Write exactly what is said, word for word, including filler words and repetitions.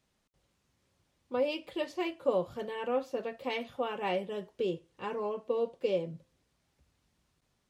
Mae eu crysau coch yn aros ar y cae chwarae rygbi ar ôl bob gêm.